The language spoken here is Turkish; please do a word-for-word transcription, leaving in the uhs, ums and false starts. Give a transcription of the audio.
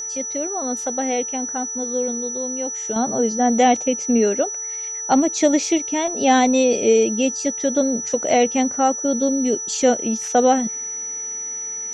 yatıyorum ama sabah erken kalkma zorunluluğum yok şu an. O yüzden dert etmiyorum. Ama çalışırken yani e, geç yatıyordum, çok erken kalkıyordum. Sabah